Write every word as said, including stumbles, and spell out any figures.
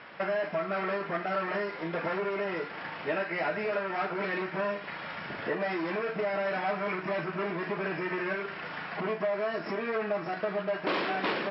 பண்ணவளை பண்டாரவளை இந்த பகுதியிலே எனக்கு அதிக அளவு வாக்குகளை அளித்து என்னை எழுபத்தி ஆறாயிரம் வாக்குகள் வித்தியாசத்தில் வெற்றி பெற செய்தீர்கள். குறிப்பாக சிறுவைகுண்டம் சட்டமன்ற